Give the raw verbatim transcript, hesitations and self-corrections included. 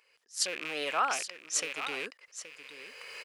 Certainly it ought, said the Duke.